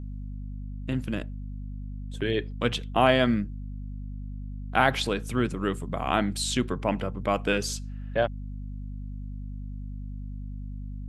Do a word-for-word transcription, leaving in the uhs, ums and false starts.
Infinite. Sweet. Which I am actually through the roof about. I'm super pumped up about this. Yeah.